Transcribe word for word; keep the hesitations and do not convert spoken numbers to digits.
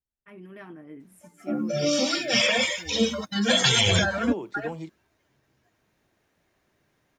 大运动量的肌肉的肌肉这东西。